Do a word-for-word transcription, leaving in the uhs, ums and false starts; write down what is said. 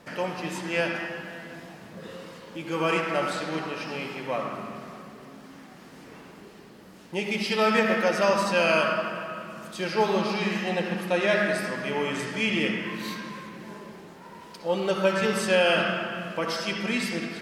В том числе и говорит нам сегодняшнее Евангелие. Некий человек оказался в тяжелых жизненных обстоятельствах, его избили. Он находился почти при смерти,